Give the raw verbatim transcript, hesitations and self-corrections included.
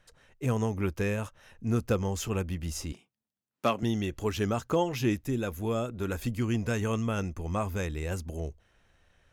et en Angleterre, notamment sur la B B C. Parmi mes projets marquants, j'ai été la voix de la figurine d'Iron Man pour Marvel et Hasbro.